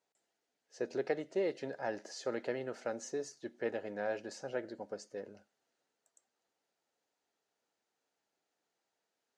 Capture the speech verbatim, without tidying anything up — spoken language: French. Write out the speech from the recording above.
Cette localité est une halte sur le Camino Frances du pèlerinage de Saint-Jacques-de-Compostelle.